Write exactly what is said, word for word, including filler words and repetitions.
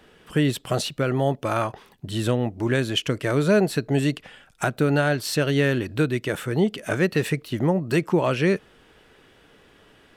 Prise principalement par, disons, Boulez et Stockhausen, cette musique atonale, sérielle et dodécaphonique avait effectivement découragé